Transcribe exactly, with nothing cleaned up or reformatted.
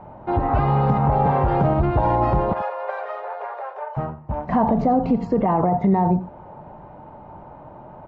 ข้าพเจ้าทิพย์สุดารัตนาวิ